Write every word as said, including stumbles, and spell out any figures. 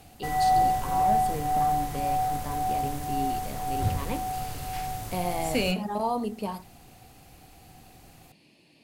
e C R, sono entrambe cantanti R and B eh, americane, eh, Sì. però mi piace